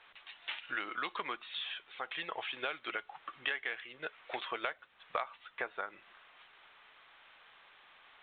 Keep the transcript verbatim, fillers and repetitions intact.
Le Lokomotiv s'incline en finale de la Coupe Gagarine contre l'Ak Bars Kazan.